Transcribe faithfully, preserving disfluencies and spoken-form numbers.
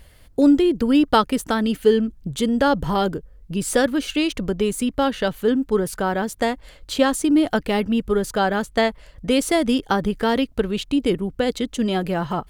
उं'दी दूई पाकिस्तानी फिल्म जिंदा भाग गी सर्वस्रेश्ठ बदेसी भाशा फिल्म पुरस्कार आस्तै छेआसिमें अकैडमी पुरस्कार आस्तै देसै दी आधिकारिक प्रविश्टी दे रूपै च चुनेआ गेआ हा।